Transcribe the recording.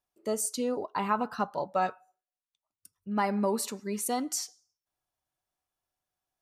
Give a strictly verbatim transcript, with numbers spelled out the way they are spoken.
this to. I have a couple, but my most recent